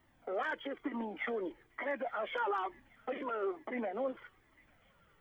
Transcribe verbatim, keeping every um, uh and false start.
la aceste minciuni, cred așa la primul prim enunț,